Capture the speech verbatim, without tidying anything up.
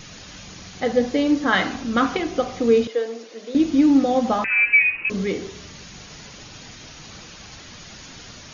At the same time, market fluctuations leave you more vulnerable to risk.